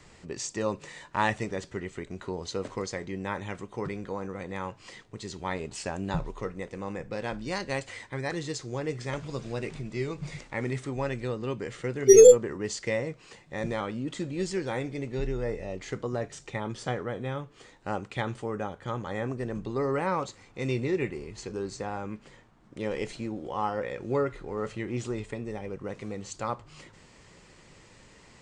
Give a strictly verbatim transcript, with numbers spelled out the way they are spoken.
But still, I think that's pretty freaking cool. So, of course, I do not have recording going right now, which is why it's uh, not recording at the moment. But, um, yeah, guys, I mean, that is just one example of what it can do. I mean, if we want to go a little bit further and be a little bit risque, and now YouTube users, I am going to go to a, a triple X cam site right now, um, cam four dot com. I am going to blur out any nudity. So there's... Um, you know, if you are at work or if you're easily offended, I would recommend stop.